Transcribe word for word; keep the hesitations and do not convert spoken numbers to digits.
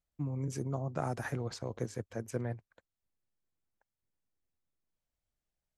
وننزل نقعد قعدة حلوة سوا كده زي بتاعت زمان.